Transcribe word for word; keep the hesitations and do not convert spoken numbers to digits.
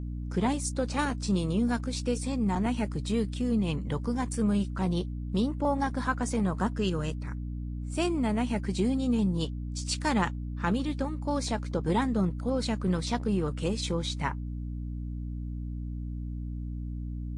クライストチャーチに入学してせんななひゃくじゅうきゅうねんろくがつむいかに民法学博士の学位を得た。せんななひゃくじゅうにねんに父からハミルトン公爵とブランドン公爵の爵位を継承した。